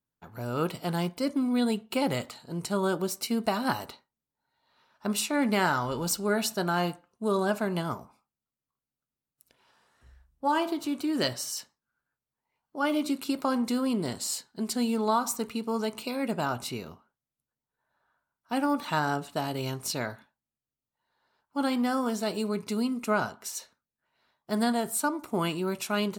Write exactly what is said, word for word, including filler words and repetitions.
road, and I didn't really get it until it was too bad. I'm sure now it was worse than I will ever know. Why did you do this? Why did you keep on doing this until you lost the people that cared about you? I don't have that answer. What I know is that you were doing drugs, and then at some point you were trying to